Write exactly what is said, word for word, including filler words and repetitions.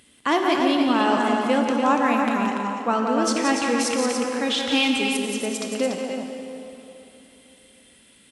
I went meanwhile and filled the watering pot, while Louis tried to restore the crushed pansies as best he could.